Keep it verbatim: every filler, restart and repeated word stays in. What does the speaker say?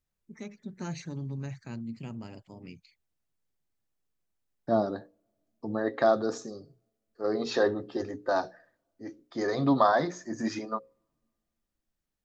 O que é que tu tá achando do mercado de trabalho atualmente? Cara, o mercado, assim, eu enxergo que ele tá querendo mais, exigindo